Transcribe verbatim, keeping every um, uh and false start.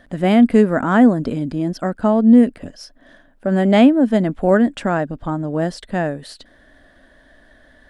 The Vancouver Island Indians are called Nootkas, from the name of an important tribe upon the west coast.